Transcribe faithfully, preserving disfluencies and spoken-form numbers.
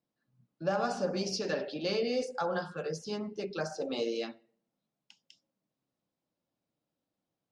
Daba servicio de alquileres a una floreciente clase media.